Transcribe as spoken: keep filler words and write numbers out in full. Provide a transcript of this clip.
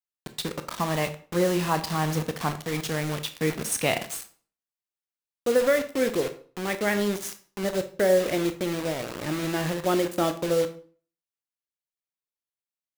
to accommodate really hard times of the country during which food was scarce? Well, they're very frugal. My grannies never throw anything away. I mean, I have one example of